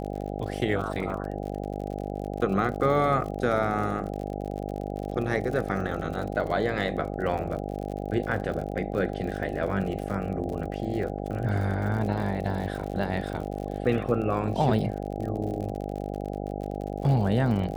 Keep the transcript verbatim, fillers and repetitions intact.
โอเคโอเคส่วนมากก็จะคนไทยก็จะฟังแนวนั้นนะแต่ว่ายังไงแบบลองแบบเฮ้ยอาจจะแบบไปเปิดเข็นไขแล้วว่านิดฟังดูนะพี่แบบอ่าได้ได้ครับได้ครับเป็นคนลองอ๋อคิดอย่างดูอ๋ออย่าง